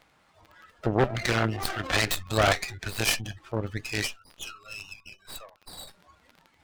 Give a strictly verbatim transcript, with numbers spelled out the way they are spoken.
The wooden guns were painted black and positioned in fortifications to delay Union assaults.